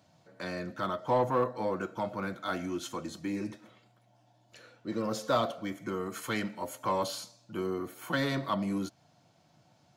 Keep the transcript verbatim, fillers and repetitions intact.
and kind of cover all the components I use for this build. We're going to start with the frame, of course. The frame I'm using